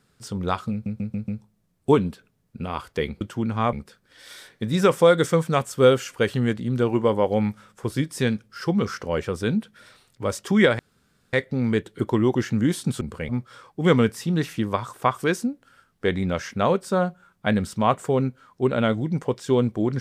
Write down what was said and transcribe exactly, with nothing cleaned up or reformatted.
zum Lachen und Nachdenken zu tun haben. In dieser Folge fünf nach zwölf sprechen wir mit ihm darüber, warum Forsythien Schummelsträucher sind, was Thuja-Hecken mit ökologischen Wüsten zu bringen und wir haben mit ziemlich viel Fachwissen, Berliner Schnauze, einem Smartphone und einer guten Portion Boden